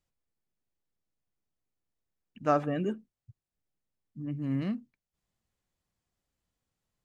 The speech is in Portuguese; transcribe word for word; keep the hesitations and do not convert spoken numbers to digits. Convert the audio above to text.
Da venda. Uhum.